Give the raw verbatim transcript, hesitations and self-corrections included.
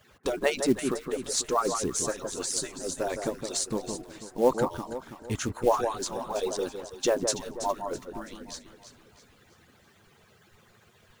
Donated freedom strikes its sails as soon as there comes a storm or calm. It requires always a gentle and moderate breeze.